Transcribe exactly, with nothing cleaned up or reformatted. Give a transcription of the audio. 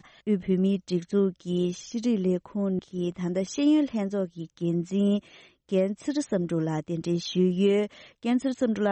Upumi Dikzu ki Shiri Lekun ki Tanda Shenyul Henzo ki Genzin Genzir Samdula Dente Shuyu Genzir Samdula